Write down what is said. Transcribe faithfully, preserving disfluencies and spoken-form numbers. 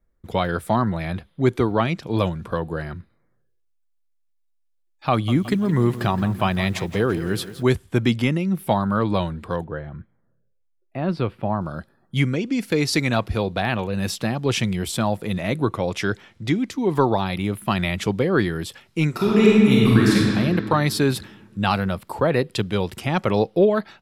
Acquire farmland with the right loan program. How you can remove common financial barriers with the Beginning Farmer Loan Program. As a farmer, you may be facing an uphill battle in establishing yourself in agriculture due to a variety of financial barriers, including increasing land prices, not enough credit to build capital, or